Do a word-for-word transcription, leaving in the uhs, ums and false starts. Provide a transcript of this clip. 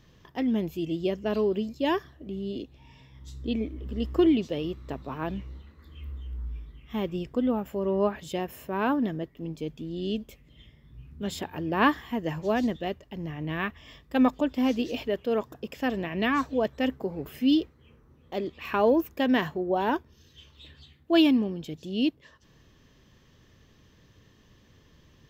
المنزلية ضرورية لكل بيت طبعا. هذه كلها فروع جافة ونمت من جديد ما شاء الله. هذا هو نبات النعناع. كما قلت هذه إحدى طرق إكثار النعناع هو تركه في الحوض كما هو وينمو من جديد.